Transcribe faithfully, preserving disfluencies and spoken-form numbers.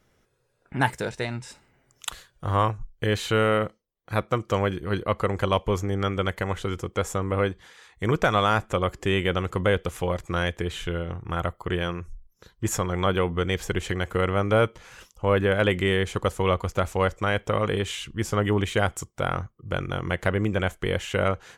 megtörtént. Aha, és hát nem tudom, hogy, hogy akarunk-e lapozni innen, de nekem most az jutott eszembe, hogy én utána láttalak téged, amikor bejött a Fortnite, és már akkor ilyen viszonylag nagyobb népszerűségnek örvendett, hogy eléggé sokat foglalkoztál Fortnite-tal, és viszonylag jól is játszottál benne, meg kb. Minden ef pé es-sel